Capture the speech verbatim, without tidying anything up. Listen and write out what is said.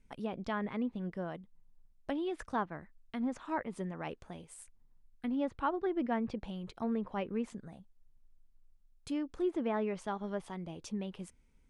yet done anything good. But he is clever, and his heart is in the right place, and he has probably begun to paint only quite recently. Do please avail yourself of a Sunday to make his